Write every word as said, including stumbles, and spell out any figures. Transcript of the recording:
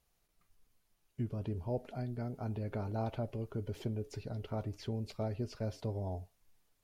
Über dem Haupteingang an der Galata-Brücke befindet sich ein traditionsreiches Restaurant.